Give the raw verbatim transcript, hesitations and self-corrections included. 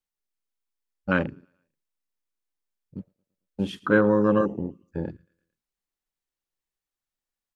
はい。しっかり者だなと思って。